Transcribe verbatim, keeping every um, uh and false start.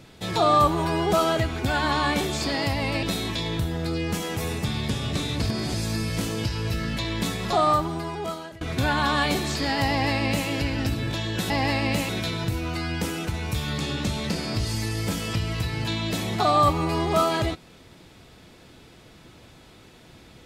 Oh, what a crying shame. Oh, what a crying shame. Oh, what a